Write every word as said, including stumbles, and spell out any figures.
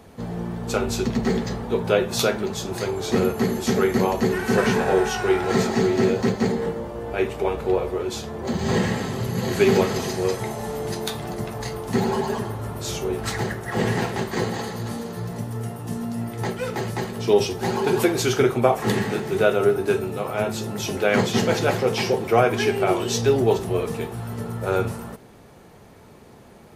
tend to update the segments and things uh, on the screen rather than refresh the whole screen once every uh, page blank or whatever it is. V blank doesn't work. Sweet. It's awesome. Didn't think this was going to come back from the, the dead, I really didn't. I had some, some doubts, especially after I swapped the driver chip out and it still wasn't working. Um,